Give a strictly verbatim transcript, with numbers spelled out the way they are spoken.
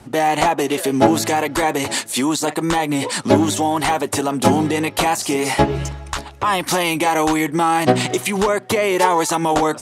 Bad habit, if it moves, gotta grab it. Fuse like a magnet, lose, won't have it till I'm doomed in a casket. I ain't playing, got a weird mind. If you work eight hours, I'ma work